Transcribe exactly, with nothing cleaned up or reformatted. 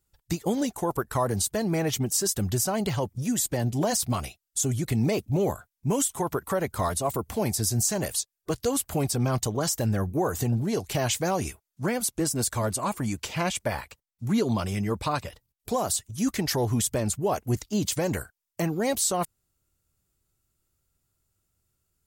The only corporate card and spend management system designed to help you spend less money so you can make more. Most corporate credit cards offer points as incentives, but those points amount to less than their worth in real cash value. Ramps Business Cards offer you cash back, real money in your pocket. Plus, you control who spends what with each vendor. And Ramps software